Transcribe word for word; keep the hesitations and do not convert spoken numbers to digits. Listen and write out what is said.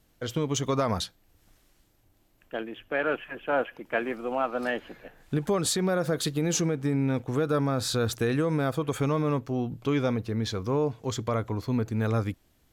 Ευχαριστούμε που είσαι κοντά μας. Καλησπέρα σε εσάς και καλή εβδομάδα να έχετε. Λοιπόν, σήμερα θα ξεκινήσουμε την κουβέντα μας, Στέλιο, με αυτό το φαινόμενο που το είδαμε και εμείς εδώ, όσοι παρακολουθούμε την ελλαδική